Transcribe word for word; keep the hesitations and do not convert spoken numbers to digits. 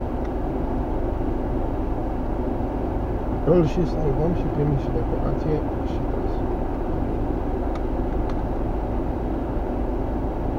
Îl și salvăm și primim și decorație și preț.